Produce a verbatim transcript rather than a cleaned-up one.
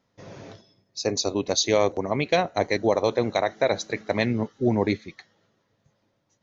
Sense dotació econòmica, aquest guardó té un caràcter estrictament honorífic.